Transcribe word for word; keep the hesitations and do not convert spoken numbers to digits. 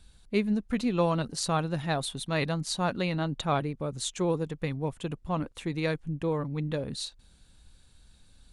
Even the pretty lawn at the side of the house was made unsightly and untidy by the straw that had been wafted upon it through the open door and windows.